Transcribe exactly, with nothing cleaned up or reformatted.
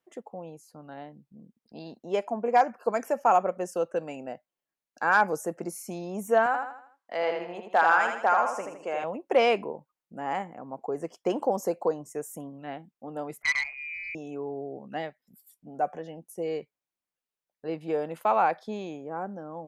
com isso, né? E, e é complicado, porque como é que você fala pra pessoa também, né? Ah, você precisa é, limitar e tal, sendo que é um emprego, né? É uma coisa que tem consequência, sim, né? O não estar e o, né? Não dá pra gente ser leviano e falar que, ah, não,